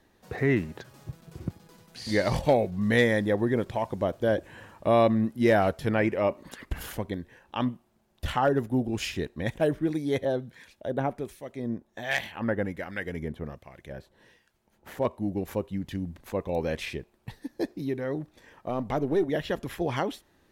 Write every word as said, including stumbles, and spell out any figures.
paid. Yeah. Oh man. Yeah, we're gonna talk about that. Um. Yeah. Tonight. Uh. Fucking. I'm tired of Google shit, man. I really have. I have to fucking. Eh, I'm not gonna. I'm not gonna get into it on our podcast. Fuck Google. Fuck YouTube. Fuck all that shit. You know. Um. By the way, we actually have the full house